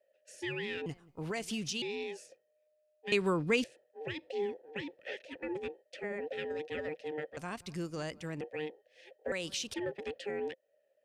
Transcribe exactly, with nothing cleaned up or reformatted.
Syrian refugees. They were raped. Rape you, rape, I can't remember the term Pamela Geller came up with. I'll have to Google it during the break. break. She came up with the term